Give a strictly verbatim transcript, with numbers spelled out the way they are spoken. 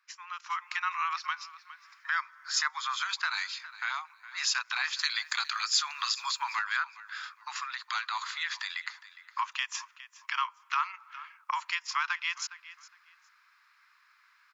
hundert Folgen kennen, oder was meinst du? Ja, Servus aus Österreich. Ja, ihr seid dreistellig, Gratulation, das muss man mal werden. Hoffentlich bald auch vierstellig. Auf geht's. Genau, dann auf geht's, weiter geht's.